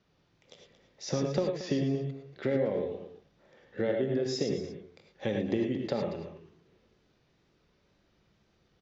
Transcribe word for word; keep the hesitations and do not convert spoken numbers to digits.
Santokh Singh Grewal, Ravinder Singh, and David Tan.